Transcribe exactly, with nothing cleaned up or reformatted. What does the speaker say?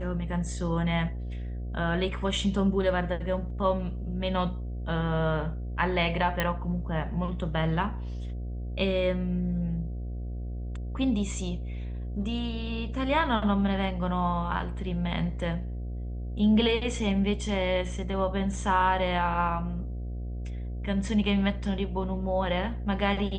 come canzone, uh, Lake Washington Boulevard che è un po' meno uh, allegra, però comunque molto bella. E, quindi sì, di italiano non me ne vengono altri in mente. Inglese invece, se devo pensare a canzoni che mi mettono di buon umore, magari